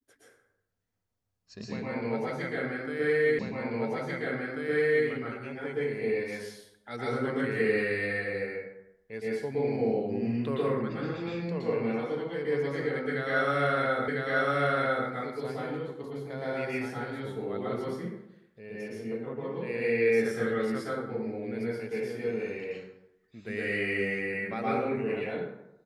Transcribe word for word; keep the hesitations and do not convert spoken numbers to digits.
Sí, sí. Bueno, básicamente, bueno, básicamente, imagínate que es, haz de cuenta que es como un torneo, bueno, no un torneo, haz de cuenta que básicamente cada, cada tantos años, creo que son cada diez años o algo así, eh, si no recuerdo, eh, se realiza como una especie de, de Battle Royale.